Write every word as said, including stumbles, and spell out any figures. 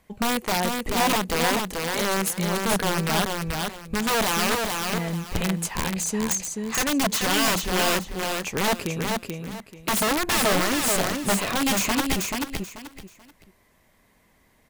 me that being adult is more than growing up, move it out, and paying taxes, having a job, or drinking. It's all about the mindset and how you treat people.